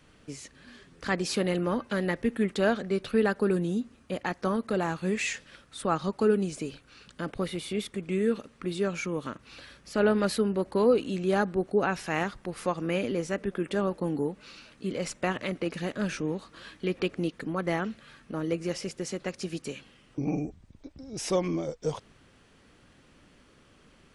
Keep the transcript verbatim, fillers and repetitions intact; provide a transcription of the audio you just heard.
Traditionnellement, un apiculteur détruit la colonie et attend que la ruche soit recolonisée, un processus qui dure plusieurs jours. Selon Masumboko, il y a beaucoup à faire pour former les apiculteurs au Congo. Il espère intégrer un jour les techniques modernes dans l'exercice de cette activité. Nous sommes heurtés.